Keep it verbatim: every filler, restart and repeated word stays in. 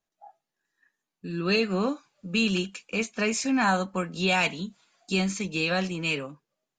Luego, Bilic es traicionado por Jari, quien se lleva el dinero.